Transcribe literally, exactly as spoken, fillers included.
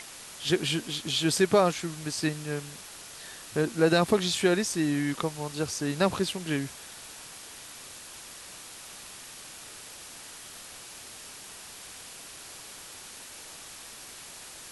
Je, je, je je sais pas, hein, je, suis- mais c'est une. euh, La dernière fois que j'y suis allé, c'est eu- comment dire, c'est une impression que j'ai eue.